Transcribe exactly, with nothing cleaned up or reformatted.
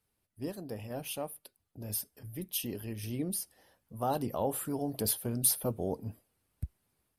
Während der Herrschaft des Vichy-Regimes war die Aufführung des Films verboten.